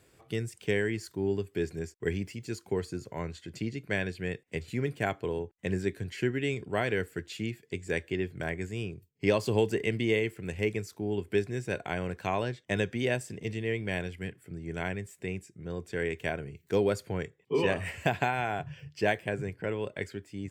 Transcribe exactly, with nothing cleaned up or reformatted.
Hopkins Carey School of Business, where he teaches courses on strategic management and human capital and is a contributing writer for Chief Executive Magazine. He also holds an M B A from the Hagen School of Business at Iona College and a B S in Engineering Management from the United States Military Academy. Go West Point. Jack, Jack has incredible expertise